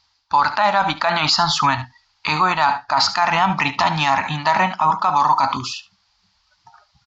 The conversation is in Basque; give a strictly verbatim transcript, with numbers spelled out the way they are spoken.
Portaera bikaina izan zuen, egoera kaskarrean britainiar indarren aurka borrokatuz.